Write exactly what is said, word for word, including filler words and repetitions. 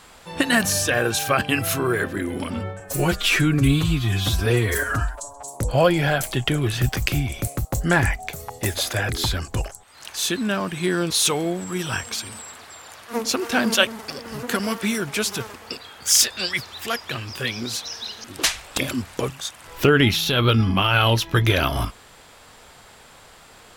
And that's satisfying for everyone. What you need is there. All you have to do is hit the key. Mac, it's that simple. Sitting out here and so relaxing. Sometimes I come up here just to sit and reflect on things. Damn bugs. thirty-seven miles per gallon.